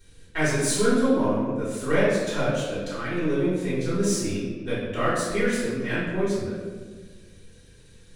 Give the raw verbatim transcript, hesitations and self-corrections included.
As it swims along, the threads touch the tiny living things on the sea, then darts pierce them and poison them.